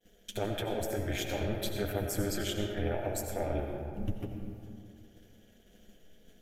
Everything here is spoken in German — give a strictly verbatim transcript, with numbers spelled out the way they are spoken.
stammte aus dem Bestand der französischen Air Austral.